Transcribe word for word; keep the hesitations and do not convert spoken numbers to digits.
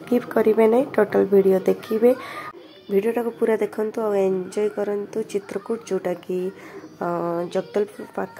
Skip करेंगे नहीं, total video देखिए। वीडियोटा को पूरा देखंतु और एंजॉय करंतु। चित्रकूट जोटा कि जगदलपुर पाख